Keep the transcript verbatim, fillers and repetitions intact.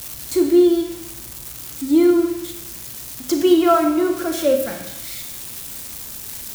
to be you, to be your new crochet friend.